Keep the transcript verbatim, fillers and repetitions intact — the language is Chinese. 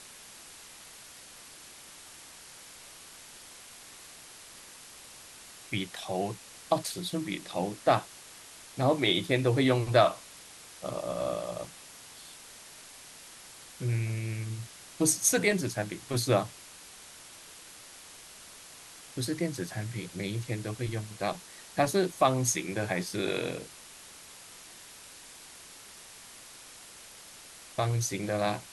比头哦，尺寸比头大，然后每一天都会用到。呃，嗯，不是是电子产品，不是啊，不是电子产品，每一天都会用到。它是方形的还是方形的啦？